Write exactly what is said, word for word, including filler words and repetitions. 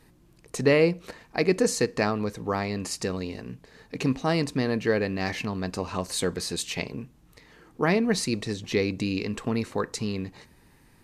Today, I get to sit down with Ryan Stillian, a compliance manager at a national mental health services chain. Ryan received his J D in twenty fourteen